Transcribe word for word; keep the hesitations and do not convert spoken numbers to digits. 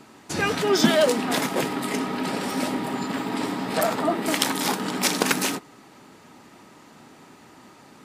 Tam tu żył.